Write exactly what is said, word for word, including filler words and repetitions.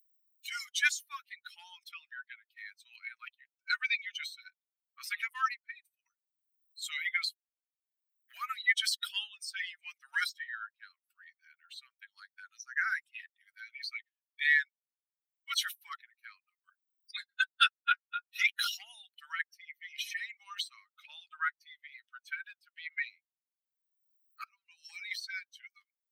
Dude, just fucking call and tell him you're gonna cancel, and like you, everything you just said. I was like, I've already paid for it. So he goes, why don't you just call and say you want the rest of your account free then, or something like that. And I was like, ah, I can't do that. And he's like, Dan, what's your fucking account number? He called DirecTV. Shane Marsaw called DirecTV and pretended to be me. I don't know what he said to them,